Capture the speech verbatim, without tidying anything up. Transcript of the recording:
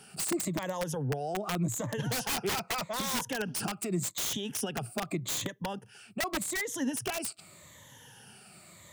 sixty-five dollars a roll on the side of the street. He's just got him tucked in his cheeks like a fucking chipmunk. No, but seriously, this guy's...